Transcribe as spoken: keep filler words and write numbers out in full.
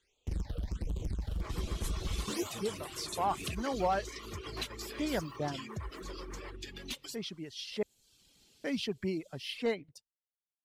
Give the fuck. You know what? Damn them. They should be ashamed. They should be ashamed.